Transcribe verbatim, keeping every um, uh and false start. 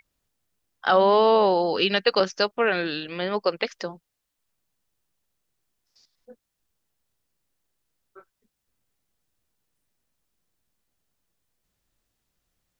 Oh, ¿y no te costó por el mismo contexto?